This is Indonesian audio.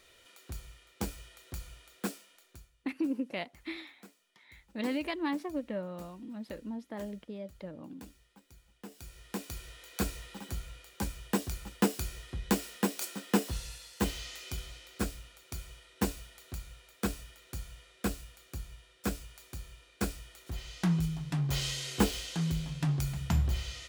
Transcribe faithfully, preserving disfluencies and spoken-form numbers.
Enggak. Berarti kan masuk dong, masuk nostalgia dong.